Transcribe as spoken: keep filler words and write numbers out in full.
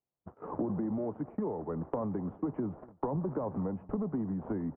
would be more secure when funding switches from the government to the B B C.